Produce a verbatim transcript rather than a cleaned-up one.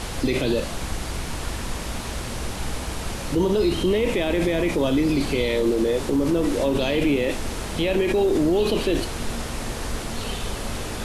देखा जाए तो मतलब इतने प्यारे प्यारे कवालीज लिखे हैं उन्होंने, तो मतलब और गाए भी है कि यार मेरे को वो सबसे